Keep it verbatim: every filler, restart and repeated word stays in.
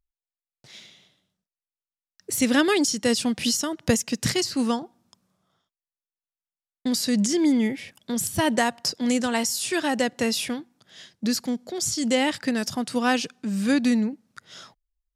C'est vraiment une citation puissante parce que très souvent, on se diminue, on s'adapte, on est dans la suradaptation de ce qu'on considère que notre entourage veut de nous.